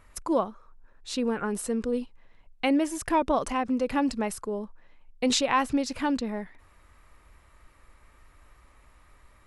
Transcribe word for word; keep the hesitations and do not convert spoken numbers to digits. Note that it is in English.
School, she went on simply, and Missus Carr-Boldt happened to come to my school, and she asked me to come to her.